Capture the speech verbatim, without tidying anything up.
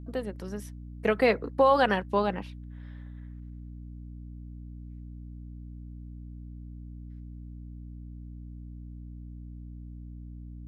Entonces, creo que puedo ganar, puedo ganar.